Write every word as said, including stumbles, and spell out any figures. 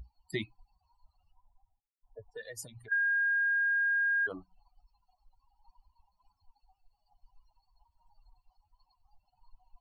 Sí. Este es el que...